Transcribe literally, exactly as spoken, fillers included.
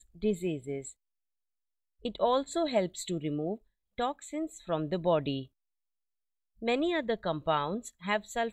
diseases. It also helps to remove toxins from the body. Many other compounds have sulfur